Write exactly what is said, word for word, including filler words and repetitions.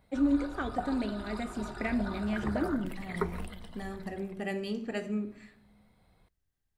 Faz muita falta também o exercício pra mim, né? Me ajuda muito. É, não, pra mim, pra mim, pra mim